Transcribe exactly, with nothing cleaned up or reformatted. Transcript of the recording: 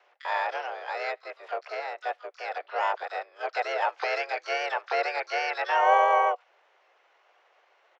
I don't know, I guess this is okay, I'm just looking at a graph and then look at it, I'm fading again, I'm fading again, and oh!